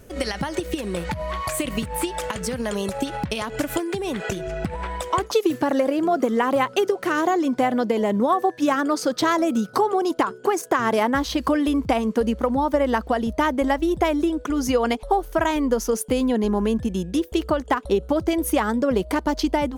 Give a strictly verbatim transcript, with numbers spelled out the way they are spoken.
Della Val di Fiemme. Servizi, aggiornamenti e approfondimenti. Oggi vi parleremo dell'area Educare all'interno del nuovo piano sociale di comunità. Quest'area nasce con l'intento di promuovere la qualità della vita e l'inclusione, offrendo sostegno nei momenti di difficoltà e potenziando le capacità educative